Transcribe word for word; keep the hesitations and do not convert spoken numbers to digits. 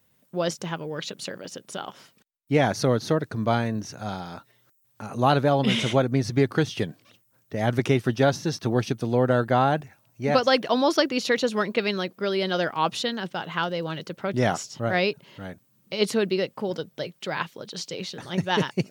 was to have a worship service itself. Yeah, so it sort of combines uh, a lot of elements of what it means to be a Christian, to advocate for justice, to worship the Lord our God. Yes. But like almost like these churches weren't giving like really another option about how they wanted to protest, yeah, right? Right. right. It, so it'd be like cool to like draft legislation like that.